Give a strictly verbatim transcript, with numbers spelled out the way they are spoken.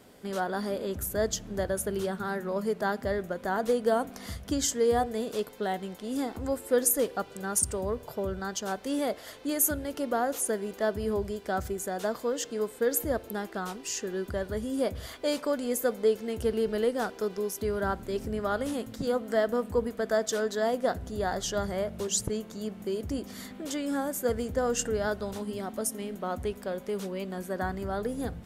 होने वाला है एक सच। दरअसल यहाँ रोहित आकर बता देगा कि श्रेया ने एक प्लानिंग की है, वो फिर से अपना स्टोर खोलना चाहती है। ये सुनने के बाद सविता भी होगी काफ़ी ज़्यादा खुश कि वो फिर से अपना काम शुरू कर रही है। एक और ये सब देखने के लिए मिलेगा तो दूसरी ओर आप देखने वाले हैं कि अब वैभव को भी पता चल जाएगा कि आशा है उसी की बेटी। जी हाँ, सविता और श्रेया दोनों ही आपस में बातें करते हुए नजर आने वाली हैं।